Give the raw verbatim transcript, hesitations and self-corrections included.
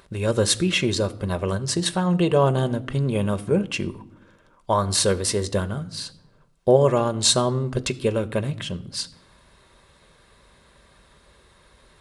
The other species of benevolence is founded on an opinion of virtue, on services done us, or on some particular connections.